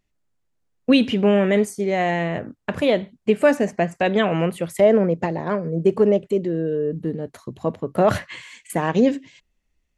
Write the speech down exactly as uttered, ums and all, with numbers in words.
Oui, puis bon, même si euh, après, il y a des fois, ça se passe pas bien, on monte sur scène, on n'est pas là, on est déconnecté de, de notre propre corps, ça arrive.